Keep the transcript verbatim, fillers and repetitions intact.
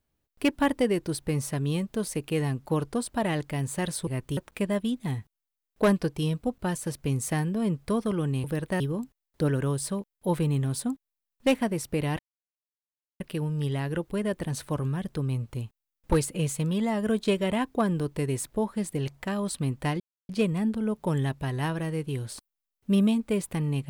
¿Qué parte de tus pensamientos se quedan cortos para alcanzar su negatividad que da vida? ¿Cuánto tiempo pasas pensando en todo lo negativo, doloroso o venenoso? Deja de esperar que un milagro pueda transformar tu mente, pues ese milagro llegará cuando te despojes del caos mental llenándolo con la palabra de Dios. Mi mente es tan negativa